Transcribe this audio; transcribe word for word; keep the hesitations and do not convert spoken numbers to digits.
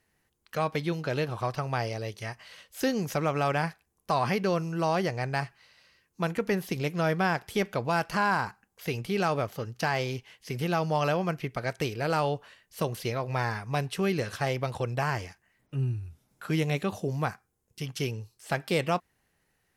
ก็ไปยุ่งกับเรื่องของเขาทำไมอะไรอย่างเงี้ยซึ่งสำหรับเรานะต่อให้โดนล้ออย่างนั้นนะมันก็เป็นสิ่งเล็กน้อยมากเทียบกับว่าถ้าสิ่งที่เราแบบสนใจสิ่งที่เรามองแล้วว่ามันผิดปกติแล้วเราส่งเสียงออกมามันช่วยเหลือใครบางคนได้อ่ะอืมคือยังไงก็คุ้มอ่ะจริงๆสังเกตรอบ